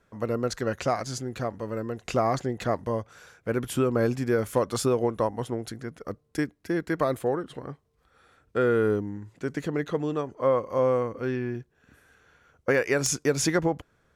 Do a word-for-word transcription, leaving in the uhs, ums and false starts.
hvordan man skal være klar til sådan en kamp, og hvordan man klarer sådan en kamp, og hvad det betyder med alle de der folk, der sidder rundt om og sådan nogle ting. Det, og det, det, det er bare en fordel, tror jeg. Øhm, det, det kan man ikke komme udenom. Og, og, og, øh, og jeg, jeg, er, jeg er da sikker på,